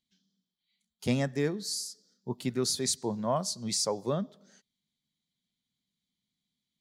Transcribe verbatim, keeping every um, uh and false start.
Quem é Deus? O que Deus fez por nós, nos salvando.